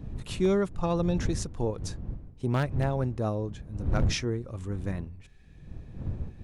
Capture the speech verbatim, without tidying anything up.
Secure of parliamentary support, he might now indulge in the luxury of revenge.